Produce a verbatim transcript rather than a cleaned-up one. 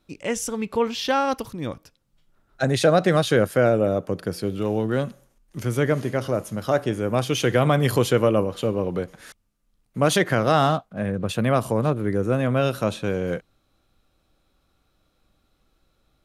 היא עשר מכל שאר התוכניות. אני שמעתי משהו יפה על הפודקאסט של ג'ו רוגן, וזה גם תיקח לעצמך, כי זה משהו שגם אני חושב עליו עכשיו הרבה. מה שקרה בשנים האחרונות, ובגלל זה אני אומר לך ש...